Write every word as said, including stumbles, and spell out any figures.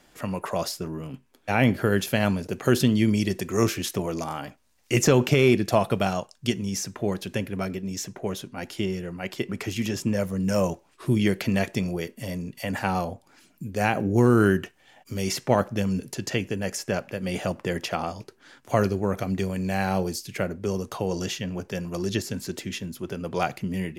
from across the room. I encourage families, the person you meet at the grocery store line, it's okay to talk about getting these supports or thinking about getting these supports with my kid or my kid, because you just never know who you're connecting with and, and how that word may spark them to take the next step that may help their child. Part of the work I'm doing now is to try to build a coalition within religious institutions within the Black community